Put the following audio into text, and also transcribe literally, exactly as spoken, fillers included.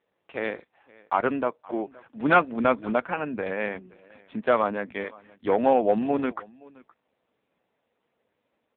이렇게 아름답고 문학 문학 문학 하는데 진짜 만약에 영어 원문을